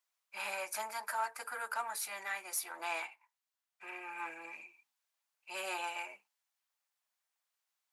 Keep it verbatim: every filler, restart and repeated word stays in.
ええ、全然変わってくるかもしれないですよね。うーん。ええ。